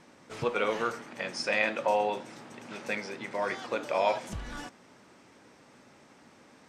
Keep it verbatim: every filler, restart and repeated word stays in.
Flip it over and sand all of the things that you've already clipped off.